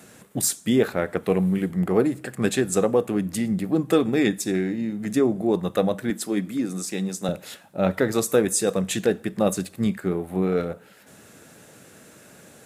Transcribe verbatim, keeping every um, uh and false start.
успеха, о котором мы любим говорить, как начать зарабатывать деньги в интернете и где угодно, там открыть свой бизнес, я не знаю, как заставить себя там читать пятнадцать книг в